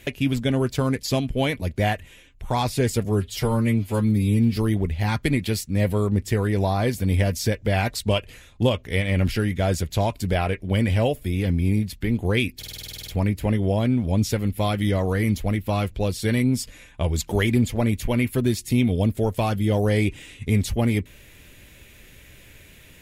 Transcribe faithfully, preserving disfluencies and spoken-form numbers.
like he was going to return at some point, like that process of returning from the injury would happen. It just never materialized, and he had setbacks. But look, and, and I'm sure you guys have talked about it, when healthy, I mean, he's been great. twenty twenty-one, one point seven five E R A in twenty-five plus innings. Uh, was great in twenty twenty for this team, a one point four five E R A in twenty.